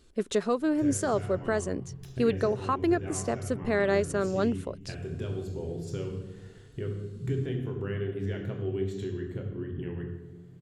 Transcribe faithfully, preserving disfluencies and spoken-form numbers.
If Jehovah himself were present, he would go hopping up the steps of paradise on one foot. At the Devil's Bowl. So, you know, good thing for Brandon. He's got a couple of weeks to recover, you know, re-